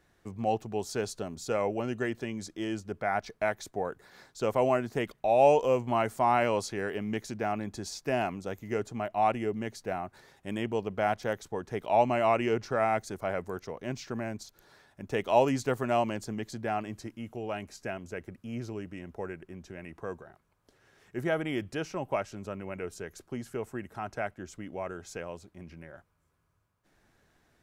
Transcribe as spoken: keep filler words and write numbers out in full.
multiple systems. So one of the great things is the batch export. So if I wanted to take all of my files here and mix it down into stems, I could go to my audio mix down, enable the batch export, take all my audio tracks if I have virtual instruments, and take all these different elements and mix it down into equal length stems that could easily be imported into any program. If you have any additional questions on Nuendo six, please feel free to contact your Sweetwater sales engineer.